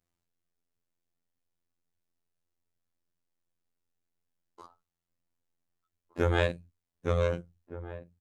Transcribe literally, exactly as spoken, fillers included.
تمام، تمام، تمام.